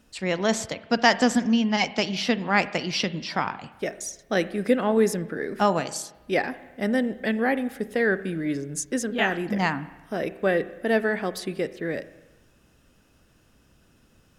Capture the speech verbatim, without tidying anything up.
It's realistic, but that doesn't mean that, that you shouldn't write, that you shouldn't try. Yes. Like, you can always improve. Always. Yeah. And then, and writing for therapy reasons isn't yeah. bad either. No. Like, what, whatever helps you get through it.